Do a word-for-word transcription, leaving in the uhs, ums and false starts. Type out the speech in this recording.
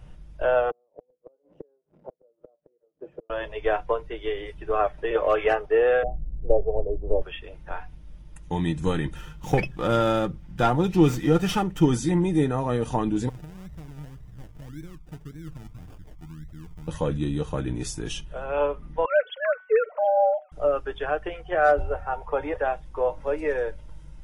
شورای نگهبان طی یکی دو هفته آینده لازم الاجرا بشه این طرح. امیدواریم. خب در مورد جزئیاتش هم توضیح میدین آقای خاندوزی؟ خالیه یا خالی نیستش؟ به جهت اینکه از همکاری دستگاه‌های